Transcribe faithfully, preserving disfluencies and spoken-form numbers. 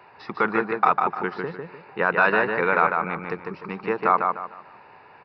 शुक्र दे दे आपको फिर से याद आ जाए कि अगर आपने अब तक कुछ नहीं किया तो आप